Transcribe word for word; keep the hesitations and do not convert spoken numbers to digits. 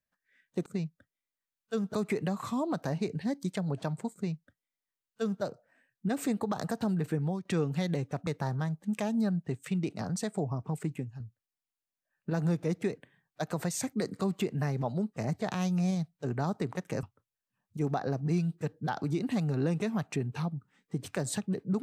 Liệt phim. Từng câu chuyện đó khó mà thể hiện hết chỉ trong một trăm phút phim. Tương tự, nếu phim của bạn có thông điệp về môi trường hay đề cập đề tài mang tính cá nhân thì phim điện ảnh sẽ phù hợp hơn phim truyền hình. Là người kể chuyện, bạn cần phải xác định câu chuyện này bạn muốn kể cho ai nghe, từ đó tìm cách kể. Dù bạn là biên kịch, đạo diễn hay người lên kế hoạch truyền thông thì chỉ cần xác định đúng